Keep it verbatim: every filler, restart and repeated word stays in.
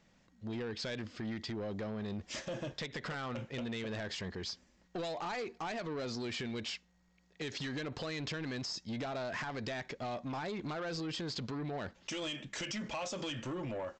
we are excited for you to uh, go in and take the crown in the name of the Hex Drinkers. Well, I, I have a resolution, which if you're going to play in tournaments, you got to have a deck. Uh, my, my resolution is to brew more. Julian, could you possibly brew more?